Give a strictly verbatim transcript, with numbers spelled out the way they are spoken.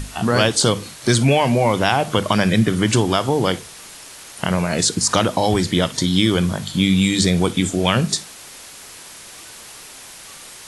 right. right? So there's more and more of that, but on an individual level, like, I don't know, man, it's, it's got to always be up to you and like you using what you've learned